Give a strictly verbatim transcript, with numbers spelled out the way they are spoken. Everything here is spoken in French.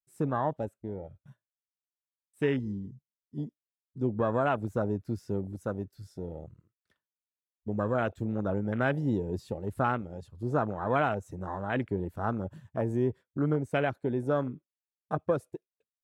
C'est marrant parce que euh, c'est il- il- donc bah voilà, vous savez tous, euh, vous savez tous. euh, Bon bah voilà, tout le monde a le même avis euh, sur les femmes, euh, sur tout ça. Bon ah, voilà, c'est normal que les femmes, euh, elles aient le même salaire que les hommes à poste